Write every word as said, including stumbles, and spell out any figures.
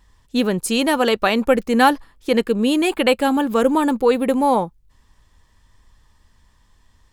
இவன் சீன வலை பயன்படுத்தினால் எனக்கு மீனே கிடைக்காமல் வருமானம் போய்விடுமோ?